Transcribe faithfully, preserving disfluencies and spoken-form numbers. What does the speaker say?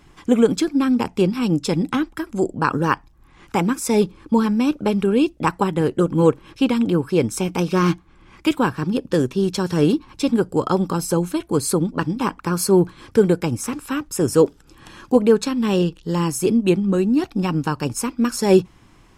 lực lượng chức năng đã tiến hành trấn áp các vụ bạo loạn. Tại Marseille, Mohamed Bendurit đã qua đời đột ngột khi đang điều khiển xe tay ga. Kết quả khám nghiệm tử thi cho thấy trên ngực của ông có dấu vết của súng bắn đạn cao su thường được cảnh sát Pháp sử dụng. Cuộc điều tra này là diễn biến mới nhất nhằm vào cảnh sát Marseille.